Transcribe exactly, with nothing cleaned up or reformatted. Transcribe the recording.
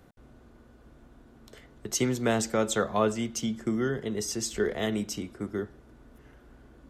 The team's mascots are Ozzie T. Cougar and his sister Annie T. Cougar.